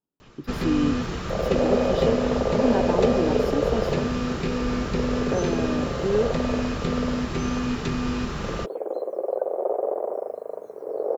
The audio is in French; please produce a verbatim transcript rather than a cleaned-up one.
Et toi, c'est c'est de réfléchir. Nous, on a parlé de la sensation euh, de